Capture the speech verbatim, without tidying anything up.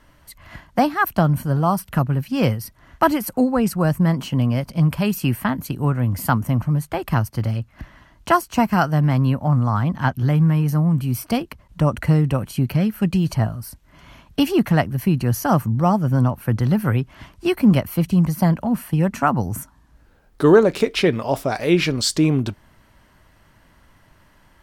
They have done for the last couple of years, but it's always worth mentioning it in case you fancy ordering something from a steakhouse today. Just check out their menu online at les maisons du steak dot co dot uk for details. If you collect the food yourself rather than opt for delivery, you can get fifteen percent off for your troubles. Gorilla Kitchen offer Asian steamed